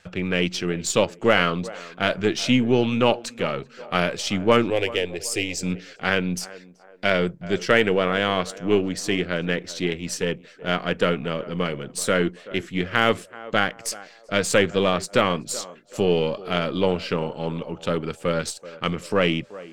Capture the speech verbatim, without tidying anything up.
nature in soft ground, uh, that she will not go. Uh, she won't run again this season, and Uh, the trainer, when I asked, will we see her next year, he said, uh, I don't know at the moment. So if you have backed uh, Save the Last Dance for uh, Longchamp on October the first, I'm afraid